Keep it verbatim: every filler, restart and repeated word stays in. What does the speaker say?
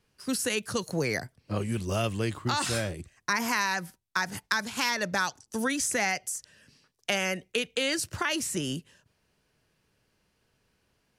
Creuset cookware. Oh, you love Le Creuset. Uh, I have. I've I've had about three sets, and it is pricey.